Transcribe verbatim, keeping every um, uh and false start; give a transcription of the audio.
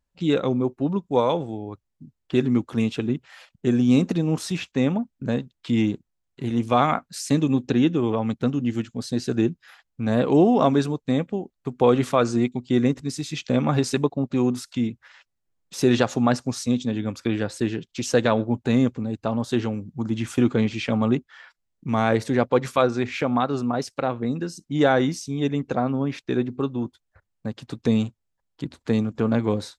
que é o meu público-alvo, aquele meu cliente ali, ele entre num sistema, né, que ele vá sendo nutrido, aumentando o nível de consciência dele, né, ou ao mesmo tempo, tu pode fazer com que ele entre nesse sistema, receba conteúdos que, se ele já for mais consciente, né, digamos que ele já seja, te segue há algum tempo, né, e tal, não seja um, um lead frio que a gente chama ali, mas tu já pode fazer chamadas mais para vendas e aí sim ele entrar numa esteira de produto, né, que tu tem, que tu tem no teu negócio.